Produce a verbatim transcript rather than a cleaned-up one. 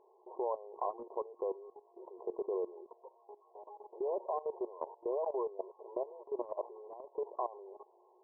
Con Army twenty-seven capabilities. Yes, I'm a general. There were many generals of the United States Army